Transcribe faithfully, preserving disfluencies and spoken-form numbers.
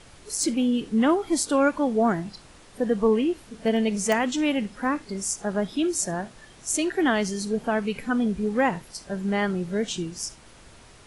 to be no historical warrant for the belief that an exaggerated practice of ahimsa synchronizes with our becoming bereft of manly virtues.